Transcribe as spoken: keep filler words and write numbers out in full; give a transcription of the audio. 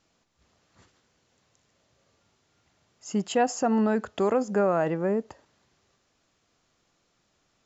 сейчас со мной кто разговаривает